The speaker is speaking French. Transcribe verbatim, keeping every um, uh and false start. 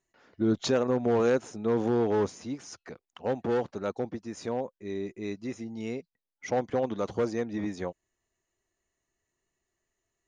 Le Tchernomorets Novorossiysk remporte la compétition et est désigné champion de la troisième division.